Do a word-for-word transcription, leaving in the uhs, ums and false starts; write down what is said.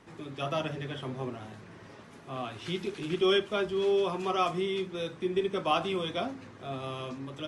तो ज़्यादा रहने का संभावना है। हीट हीट वेव का जो हमारा अभी तीन दिन के बाद ही होएगा, मतलब